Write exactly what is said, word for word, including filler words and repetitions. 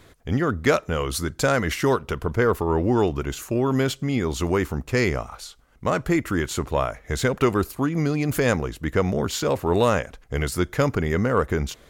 And your gut knows that time is short to prepare for a world that is four missed meals away from chaos. My Patriot Supply has helped over three million families become more self-reliant and is the company Americans